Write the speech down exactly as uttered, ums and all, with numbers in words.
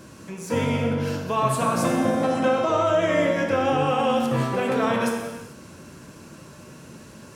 Sehen, was hast du dabei gedacht? Dein kleines